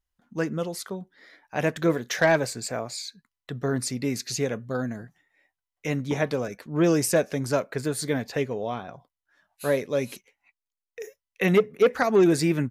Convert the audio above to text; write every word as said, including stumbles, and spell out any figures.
late middle school, I'd have to go over to Travis's house to burn C Ds because he had a burner, and you had to like really set things up because this was going to take a while, right? Like, and it, it probably was even